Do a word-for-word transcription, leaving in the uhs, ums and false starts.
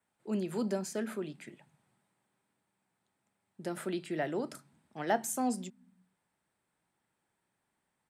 au niveau d'un seul follicule. D'un follicule à l'autre, en l'absence du